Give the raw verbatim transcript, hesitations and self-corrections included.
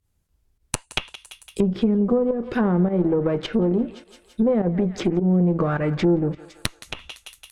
I kin godi apar ma i lobo Acholi me abic kilwongo ni got Ajulu.